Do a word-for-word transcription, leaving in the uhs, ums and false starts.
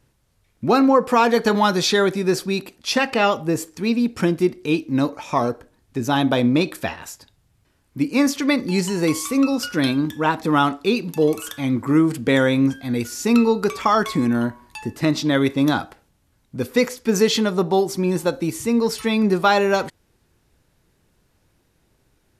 One more project I wanted to share with you this week. Check out this three D printed eight note harp designed by Makefast. The instrument uses a single string wrapped around eight bolts and grooved bearings and a single guitar tuner to tension everything up. The fixed position of the bolts means that the single string divided up